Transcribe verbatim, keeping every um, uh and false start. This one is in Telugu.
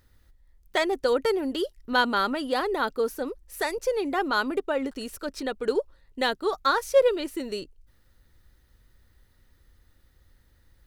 తన తోట నుండి మా మామయ్య నా కోసం సంచి నిండా మామిడి పళ్ళు తీసుకొచ్చినప్పుడు నాకు ఆశ్చర్యమేసింది.